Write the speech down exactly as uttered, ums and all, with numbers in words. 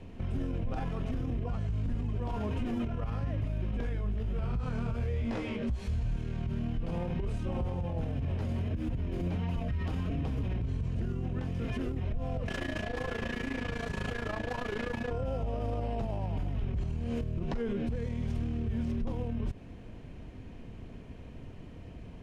Too black or too white, too wrong or too right, the day or the night. Of a song. Too rich or too poor, she wanted me less, and I wanted her more. The bitter taste is cold.